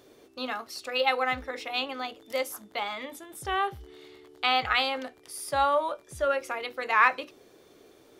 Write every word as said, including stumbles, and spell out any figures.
you know, straight at what I'm crocheting, and like this bends and stuff. And I am so, so excited for that because